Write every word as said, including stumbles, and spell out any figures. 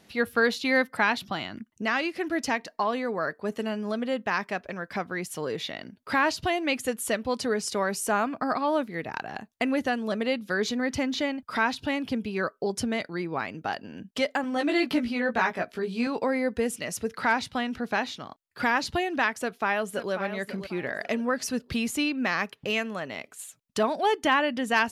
your first year of CrashPlan. Now you can protect all your work with an unlimited backup and recovery solution. CrashPlan makes it simple to restore some or all of your data. And with unlimited version retention, CrashPlan can be your ultimate rewind button. Get unlimited computer backup for you or your business with CrashPlan Professional. CrashPlan backs up files that live on your computer and works with P C, Mac, and Linux. Don't let data disasters